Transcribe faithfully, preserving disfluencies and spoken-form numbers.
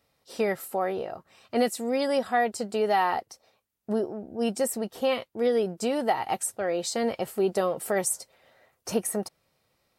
here for you. And it's really hard to do that. We, we just, we can't really do that exploration if we don't first take some time